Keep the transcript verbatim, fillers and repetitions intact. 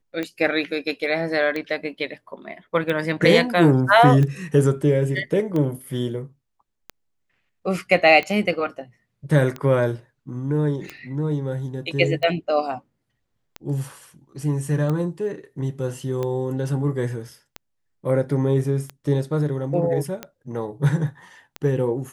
Uy, qué rico. ¿Y qué quieres hacer ahorita? ¿Qué quieres comer? Porque uno siempre ya Tengo un cansado. filo, eso te iba a decir, tengo un filo, Uf, que te agachas y te cortas. tal cual. No, i- no, ¿Y qué se imagínate. te antoja? Uf, sinceramente, mi pasión, las hamburguesas. Ahora tú me dices, ¿tienes para hacer una Uf, hamburguesa? No, pero uf,